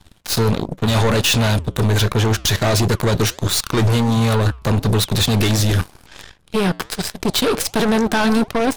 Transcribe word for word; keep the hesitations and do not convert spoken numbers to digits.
co úplně horečné, potom bych řekl, že už přichází takové trošku sklidnění, ale tam to byl skutečně gejzír. Jak, co se týče experimentální poezie,